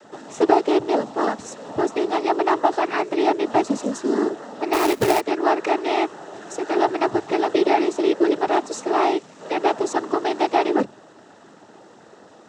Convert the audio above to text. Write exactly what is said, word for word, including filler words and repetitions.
Sebagai billboards, postingannya mendapatkan antrian di basis semua. Menarik perhatian warganet. Setelah mendapatkan lebih dari seribu lima ratus like dan ratusan komentar dari